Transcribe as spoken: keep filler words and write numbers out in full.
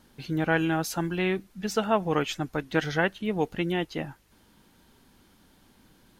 Генеральную Ассамблею безоговорочно поддержать его принятие.